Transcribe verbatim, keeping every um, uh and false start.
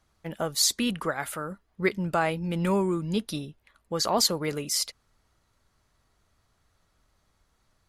of Speedgrapher, written by Minoru Niki, was also released.